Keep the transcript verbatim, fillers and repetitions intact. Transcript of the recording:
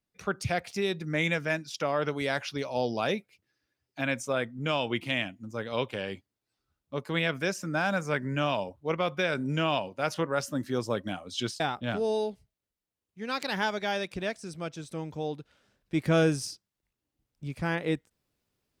protected main event star that we actually all like? And it's like, no, we can't. And it's like, okay. Well, can we have this and that? And it's like, no. What about that? No. That's what wrestling feels like now. It's just, yeah. yeah. Well, you're not going to have a guy that connects as much as Stone Cold because you kind of, it,